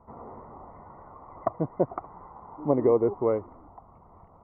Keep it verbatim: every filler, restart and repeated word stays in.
I'm gonna go this way.